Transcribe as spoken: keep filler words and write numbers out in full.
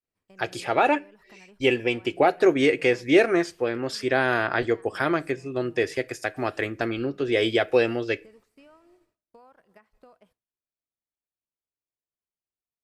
Akihabara. Y el veinticuatro, que es viernes, podemos ir a, a Yokohama, que es donde decía que está como a treinta minutos, y ahí ya podemos de